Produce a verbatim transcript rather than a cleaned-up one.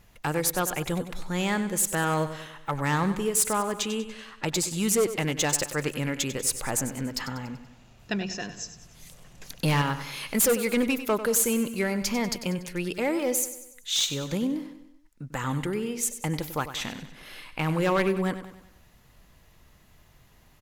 other spells. I don't plan the spell around the astrology. I just use it and adjust it for the energy that's present in the time. That makes sense. Yeah. And so you're going to be focusing your intent in three areas: shielding, boundaries, and deflection. And we already went